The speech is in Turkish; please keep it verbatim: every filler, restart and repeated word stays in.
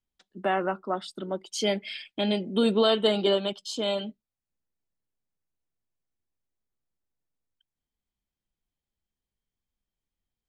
berraklaştırmak için, yani duyguları dengelemek için.